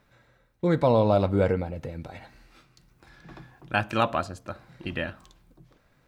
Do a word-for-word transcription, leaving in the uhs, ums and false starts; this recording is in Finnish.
lumipallon lailla vyörymään eteenpäin. Lähti lapasesta idea.